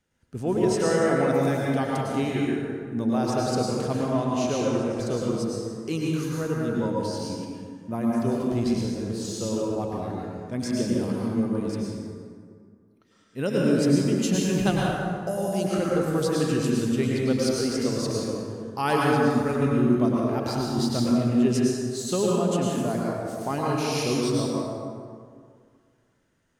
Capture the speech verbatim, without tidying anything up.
Before we get started, I want to thank Doctor Gator in the last episode for coming on the show. This episode was incredibly well received. Nine Filled Pieces has been so popular. Thanks again, Doc. You were amazing. In other news, have you been checking out all the incredible first images from the James Webb Space Telescope? I was incredibly moved by the absolutely stunning images. So much, in fact, finally shows up.